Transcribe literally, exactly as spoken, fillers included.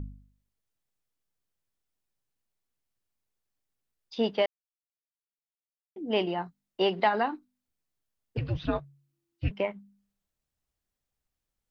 ठीक है, ले लिया। एक डाला। ये दूसरा। ठीक है।